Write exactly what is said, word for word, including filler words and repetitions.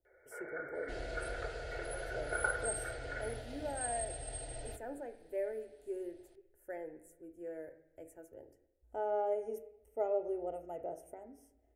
super important. So, yes. And you are, it sounds like very good friends with your ex-husband. Uh, he's probably one of my best friends.